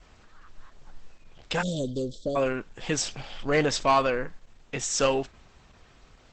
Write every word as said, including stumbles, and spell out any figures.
God, the father, his Reina's father, is so